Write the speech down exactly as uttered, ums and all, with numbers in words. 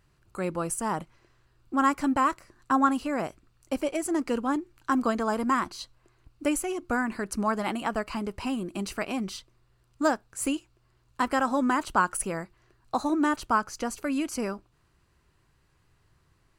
Gray Boy said, "When I come back, I want to hear it. If it isn't a good one, I'm going to light a match. They say a burn hurts more than any other kind of pain, inch for inch. Look, see? I've got a whole matchbox here. A whole matchbox just for you two."